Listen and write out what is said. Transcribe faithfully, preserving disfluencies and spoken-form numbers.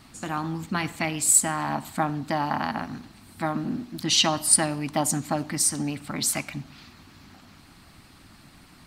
But I'll move my face uh, from the from the shot so it doesn't focus on me for a second.